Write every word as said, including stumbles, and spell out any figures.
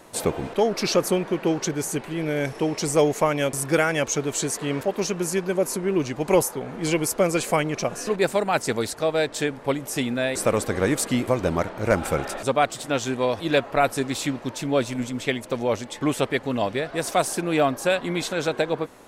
To uczy szacunku, to uczy dyscypliny, to uczy zaufania, zgrania przede wszystkim, po to, żeby zjednywać sobie ludzi, po prostu, i żeby spędzać fajnie czas. Lubię formacje wojskowe czy policyjne. Starosta Grajewski Waldemar Remfeld. Zobaczyć na żywo, ile pracy, wysiłku ci młodzi ludzie musieli w to włożyć, plus opiekunowie, jest fascynujące i myślę, że tego